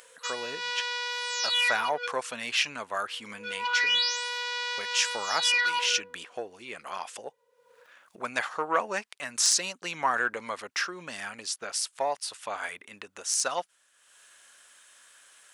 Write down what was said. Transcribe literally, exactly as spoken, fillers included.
sacrilege, a foul profanation of our human nature, which for us at least should be holy and awful. When the heroic and saintly martyrdom of a true man is thus falsified into the self